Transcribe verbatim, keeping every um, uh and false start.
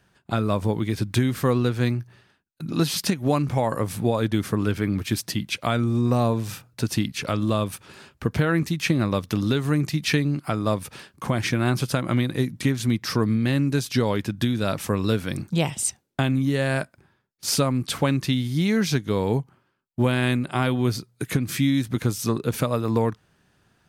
I love what we get to do for a living. Let's just take one part of what I do for a living, which is teach. I love to teach. I love preparing teaching. I love delivering teaching. I love question and answer time. I mean, it gives me tremendous joy to do that for a living. Yes. And yet, some twenty years ago, when I was confused because it felt like the Lord